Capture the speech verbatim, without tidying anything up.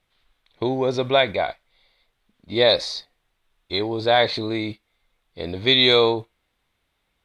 who was a black guy. Yes, it was actually in the video